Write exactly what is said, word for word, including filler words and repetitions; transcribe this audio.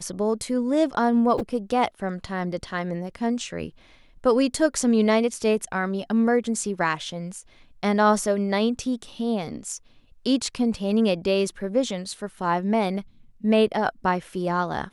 possible to live on what we could get from time to time in the country, but we took some United States Army emergency rations and also ninety cans, each containing a day's provisions for five men, made up by Fiala.